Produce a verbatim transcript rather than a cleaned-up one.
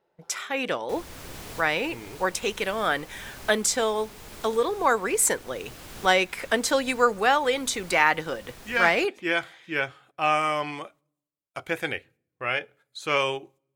title, right? Mm-hmm. Or take it on until a little more recently, like until you were well into dadhood, yeah, right? Yeah, yeah. Um, Epiphany, right? So